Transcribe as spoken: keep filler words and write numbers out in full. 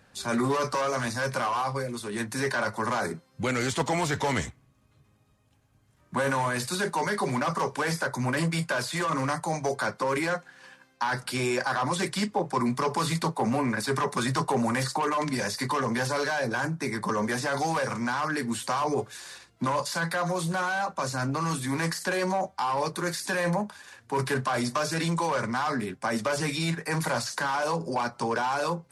Saludo a toda la mesa de trabajo y a los oyentes de Caracol Radio. Bueno, ¿y esto cómo se come? Bueno, esto se come como una propuesta, como una invitación, una convocatoria a que hagamos equipo por un propósito común. Ese propósito común es Colombia, es que Colombia salga adelante, que Colombia sea gobernable, Gustavo. No sacamos nada pasándonos de un extremo a otro extremo, porque el país va a ser ingobernable, el país va a seguir enfrascado o atorado